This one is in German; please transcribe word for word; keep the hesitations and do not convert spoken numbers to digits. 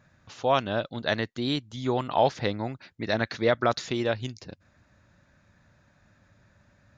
vorne und eine D-Dion-Aufhängung mit einer Querblattfeder hinten.